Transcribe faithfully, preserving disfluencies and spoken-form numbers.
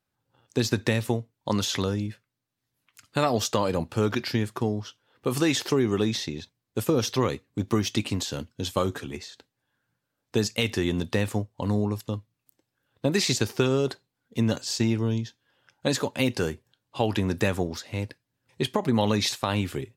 There's the devil on the sleeve. Now that all started on Purgatory, of course, but for these three releases, the first three with Bruce Dickinson as vocalist, there's Eddie and the devil on all of them. Now this is the third in that series, and it's got Eddie holding the devil's head. It's probably my least favourite